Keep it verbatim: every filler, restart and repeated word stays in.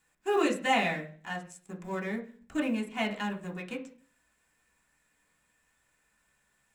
"Who is there?" asked the porter, putting his head out of the wicket.